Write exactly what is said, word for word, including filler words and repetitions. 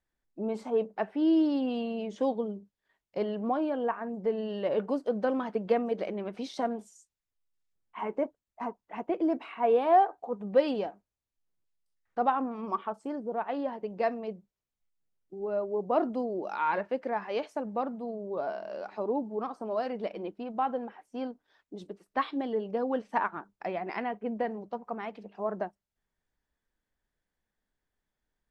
مش هيبقى فيه شغل. المية اللي عند ال- الجزء الضلمة هتتجمد لان مفيش شمس. هتبقى هت... هتقلب حياة قطبية. طبعا محاصيل زراعية هتتجمد. و- وبرضو على فكرة هيحصل برضو آه، حروب ونقص موارد لأن في بعض المحاصيل مش بتستحمل الجو الساقعة. يعني أنا جدا متفقة معاكي في الحوار ده.